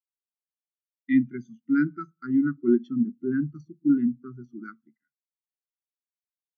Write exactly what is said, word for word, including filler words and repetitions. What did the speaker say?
Entre sus plantas hay una colección de plantas suculentas de Sudáfrica.